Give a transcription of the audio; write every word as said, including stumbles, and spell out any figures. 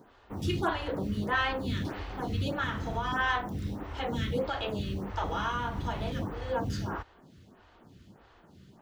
ที่พลอยมาอยู่ตรงนี้ได้เนี่ยพลอยไม่ได้มาเพราะว่าพลอยมาด้วยตัวเองแต่ว่าพลอยได้รับเลือกค่ะ